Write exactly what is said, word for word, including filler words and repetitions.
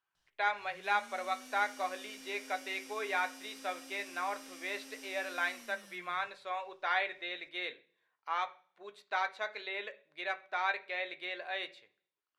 एकटा महिला प्रवक्ता कहली जे कतेको यात्री सबके नॉर्थ वेस्ट एयरलाइंसक विमान सँ उतारि देल गेल आ पूछताछक लेल गिरफ्तार कयल गेल अछि।